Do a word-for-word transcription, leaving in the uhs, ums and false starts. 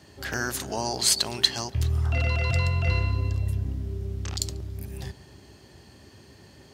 Curved walls don't help.